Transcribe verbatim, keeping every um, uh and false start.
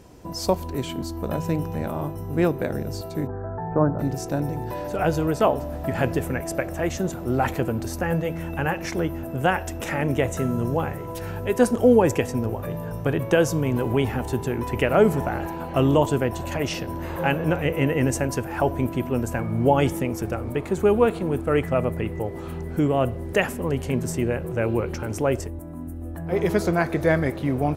Soft issues, but I think they are real barriers to joint understanding. So as a result, you have different expectations, lack of understanding, and actually that can get in the way. It doesn't always get in the way, but it does mean that we have to do, to get over that, a lot of education, and in, in a sense of helping people understand why things are done, because we're working with very clever people who are definitely keen to see their, their work translated. If as an academic you want